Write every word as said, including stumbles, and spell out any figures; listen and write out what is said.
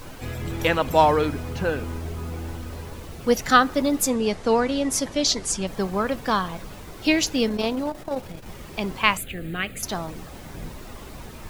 in a borrowed tomb. With confidence in the authority and sufficiency of the Word of God, here's the Emmanuel Pulpit and Pastor Mike Stone.